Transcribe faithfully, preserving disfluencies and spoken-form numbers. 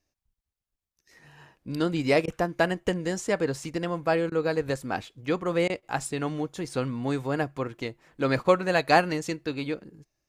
No diría que están tan en tendencia, pero sí tenemos varios locales de Smash. Yo probé hace no mucho y son muy buenas porque lo mejor de la carne, siento que yo,